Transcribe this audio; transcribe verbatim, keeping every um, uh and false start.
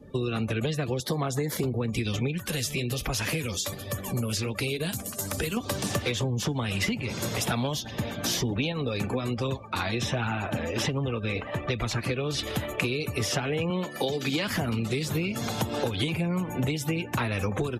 Durante el mes de agosto, más de cincuenta y dos mil trescientos pasajeros. No es lo que era, pero es un suma y sigue. Estamos subiendo en cuanto a esa, ese número de, de pasajeros que salen o viajan desde o llegan desde el aeropuerto.